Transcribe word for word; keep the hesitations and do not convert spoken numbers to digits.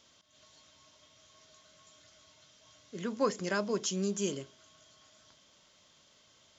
любовь нерабочей недели